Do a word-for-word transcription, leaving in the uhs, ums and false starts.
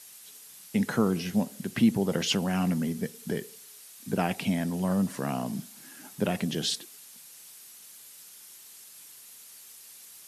encourage the people that are surrounding me that, that that I can learn from, that I can just